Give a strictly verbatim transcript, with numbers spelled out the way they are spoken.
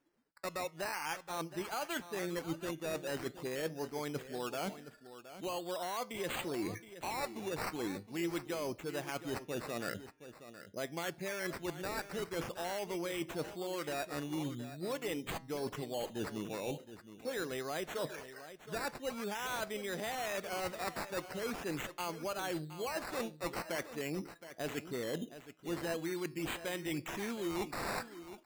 about that. Um, the other thing that you think of as a kid, we're going to Florida. Well, we're obviously, obviously, we would go to the happiest place on earth. Like, my parents would not take us all the way to Florida, and we wouldn't go to Walt Disney World. Clearly, right? So that's what you have in your head of expectations. Um, what I wasn't expecting as a kid was that we would be spending two weeks